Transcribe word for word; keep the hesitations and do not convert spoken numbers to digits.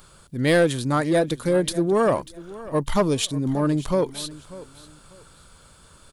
The marriage was not yet declared to the world or published in the Morning Post.